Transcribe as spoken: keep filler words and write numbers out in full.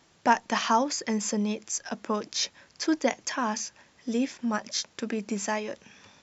But the House and Senate's approach to that task leave much to be desired.